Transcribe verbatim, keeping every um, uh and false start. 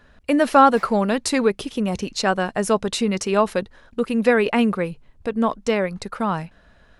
In the farther corner, two were kicking at each other as opportunity offered, looking very angry, but not daring to cry.